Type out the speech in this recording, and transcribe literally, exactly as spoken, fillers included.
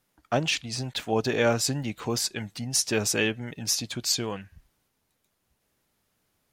Anschließend wurde er Syndikus im Dienst derselben Institution.